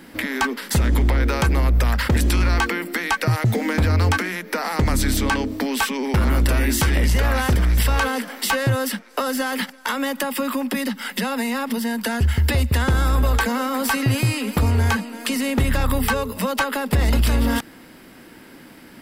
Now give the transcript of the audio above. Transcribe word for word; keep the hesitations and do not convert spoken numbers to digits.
Sai com o pai das notas, mistura perfeita, comédia não peita, mas isso no pulso, a nota receita. É gelada, falada, cheirosa, ousada, a meta foi cumprida, jovem aposentado. Peitão, bocão, siliconado, quis me brincar com fogo, vou tocar pele queimar.